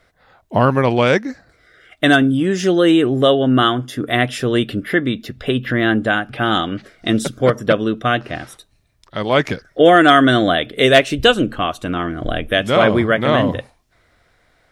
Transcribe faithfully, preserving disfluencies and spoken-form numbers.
Arm and a leg? An unusually low amount to actually contribute to patreon dot com and support the Double Loop podcast. I like it. Or an arm and a leg. It actually doesn't cost an arm and a leg. That's no, why we recommend no. it.